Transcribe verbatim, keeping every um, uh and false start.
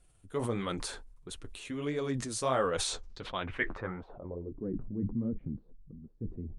The government was peculiarly desirous to find victims among the great Whig merchants of the city.